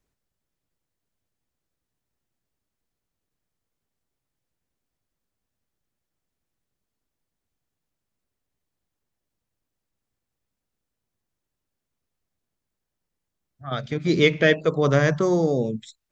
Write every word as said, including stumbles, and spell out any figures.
हाँ, क्योंकि एक टाइप का पौधा है तो